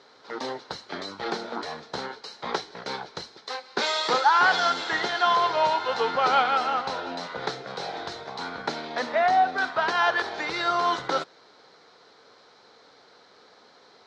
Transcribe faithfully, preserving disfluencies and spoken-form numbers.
Well, I done been all over the world, and everybody feels the